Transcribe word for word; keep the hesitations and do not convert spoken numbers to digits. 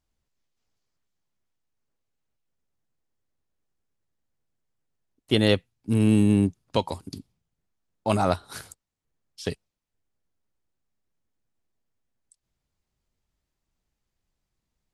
Tiene mm, poco o nada. Sí.